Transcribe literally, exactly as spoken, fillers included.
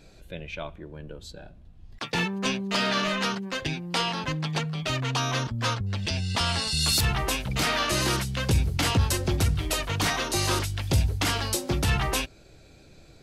finish off your window set.